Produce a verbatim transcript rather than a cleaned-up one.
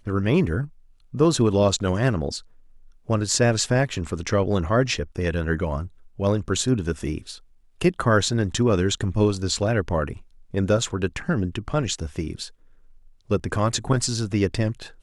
The remainder, those who had lost no animals, wanted satisfaction for the trouble and hardship they had undergone while in pursuit of the thieves. Kit Carson and two others composed this latter party, and thus were determined to punish the thieves, let the consequences of the attempt